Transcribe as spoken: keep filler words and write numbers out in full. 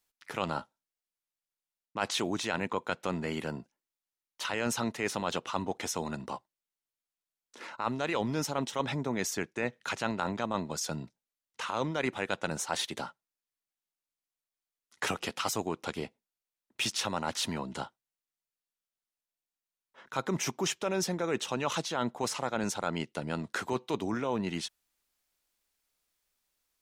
그러나 마치 오지 않을 것 같던 내일은 자연 상태에서마저 반복해서 오는 법. 앞날이 없는 사람처럼 행동했을 때 가장 난감한 것은 다음 날이 밝았다는 사실이다. 그렇게 다소곳하게 비참한 아침이 온다. 가끔 죽고 싶다는 생각을 전혀 하지 않고 살아가는 사람이 있다면 그것도 놀라운 일이지.